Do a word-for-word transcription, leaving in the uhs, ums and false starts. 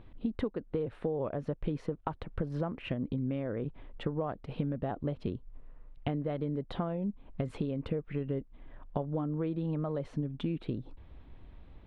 He took it therefore as a piece of utter presumption in Mary to write to him about Letty, and that in the tone, as he interpreted it, of one reading him a lesson of duty.